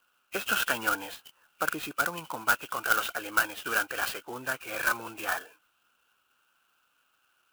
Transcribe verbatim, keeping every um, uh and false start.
Estos cañones participaron en combate contra los alemanes durante la Segunda Guerra Mundial.